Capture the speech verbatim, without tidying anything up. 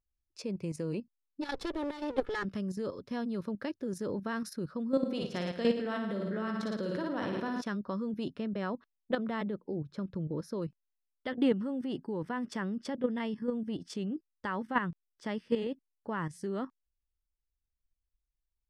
Trên thế giới, nhạo Chardonnay được làm thành rượu theo nhiều phong cách, từ rượu vang sủi không hương vị trái cây Blanc de Blanc cho tới các loại vang trắng có hương vị kem béo, đậm đà được ủ trong thùng gỗ sồi. Đặc điểm hương vị của vang trắng Chardonnay: hương vị chính, táo vàng, trái khế, quả dứa.